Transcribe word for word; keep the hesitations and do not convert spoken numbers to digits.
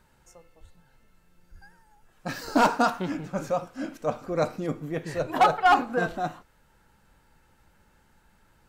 Co odpocznę? No to, w to akurat nie uwierzę. Naprawdę.